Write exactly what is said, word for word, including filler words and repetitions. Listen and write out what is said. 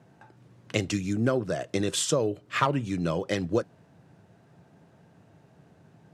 And do you know that? And if so, how do you know? And what